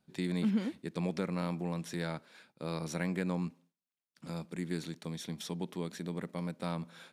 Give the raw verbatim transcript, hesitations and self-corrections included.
Mm-hmm. Je to moderná ambulancia uh, s rentgenom. Uh, priviezli to, myslím, v sobotu, ak si dobre pamätám.